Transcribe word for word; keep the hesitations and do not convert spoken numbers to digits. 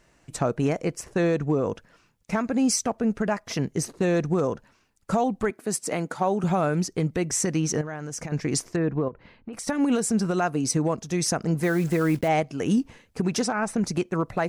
Utopia, it's third world. Companies stopping production is third world. Cold breakfasts and cold homes in big cities around this country is third world. Next time we listen to the lovies who want to do something very, very badly, can we just ask them to get the replacement